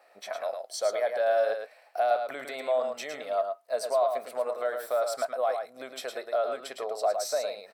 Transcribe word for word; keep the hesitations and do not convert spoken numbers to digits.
channel. So we had uh, uh, Blue Demon Junior as well. I think it was one of the very first like lucha uh, luchadors I'd seen.